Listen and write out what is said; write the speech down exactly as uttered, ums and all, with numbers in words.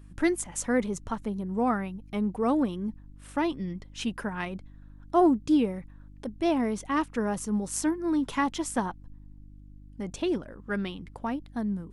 Princess heard his puffing and roaring, and growing frightened, she cried, "Oh dear, the bear is after us and will certainly catch us up." The tailor remained quite unmoved.